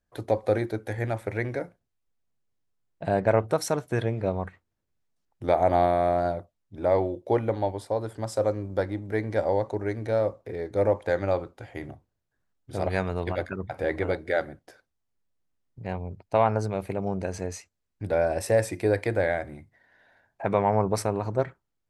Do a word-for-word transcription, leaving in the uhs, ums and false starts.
طب طريقة الطحينة في الرنجة؟ آه، جربتها في سلطة الرنجة مرة. لا أنا لو كل ما بصادف مثلا بجيب رنجة أو آكل رنجة إيه، جرب تعملها بالطحينة. طب بصراحة جامد والله، هتعجبك جربت هتعجبك ده. جامد. جامد طبعا، لازم يبقى فيه ليمون، ده أساسي. ده أساسي كده كده يعني. تحب معاهم البصل الأخضر؟